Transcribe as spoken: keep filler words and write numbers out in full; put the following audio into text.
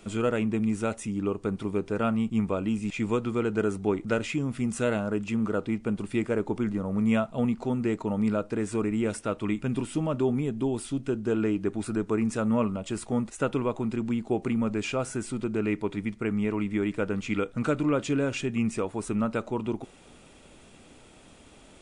majorarea indemnizațiilor pentru veteranii, invalizii și văduvele de război, dar și înființarea în regim gratuit pentru fiecare copil din România a unui cont de economii la trezoreria statului. Pentru suma de o mie două sute de lei depusă de părinți anual în acest cont, statul va contribui cu o primă de șase sute de lei, potrivit premierului Viorica Dăncilă. În cadrul aceleași ședințe au fost semnate acorduri cu